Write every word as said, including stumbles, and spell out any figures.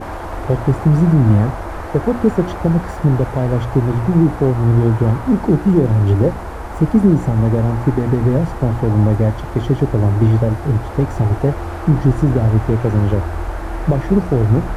Podcast'imizi dinleyen ve podcast açıklama kısmında paylaştığımız Google formunu dolduran ilk otuz öğrencide sekiz Nisan'da Garanti B B V A sponsorluğunda gerçekleşecek olan Dijital Edtech Summit'e ücretsiz davetiye kazanacak. Başvuru formu